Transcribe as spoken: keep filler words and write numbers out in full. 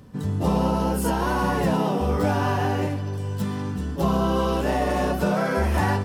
Was I alright? Whatever happened?